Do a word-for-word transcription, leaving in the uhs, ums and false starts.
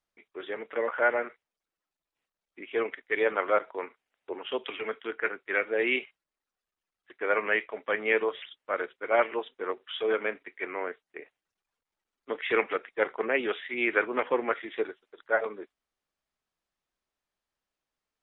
y pues ya no trabajaran, y dijeron que querían hablar con, con nosotros. Yo me tuve que retirar de ahí, se quedaron ahí compañeros para esperarlos, pero pues obviamente que no, este, no quisieron platicar con ellos. Sí, de alguna forma sí se les acercaron de